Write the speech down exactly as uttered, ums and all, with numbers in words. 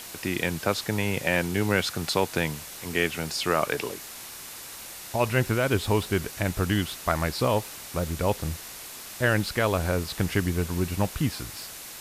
in Tuscany and numerous consulting engagements throughout Italy. I'll Drink to That is hosted and produced by myself, Levy Dalton. Aaron Scala has contributed original pieces.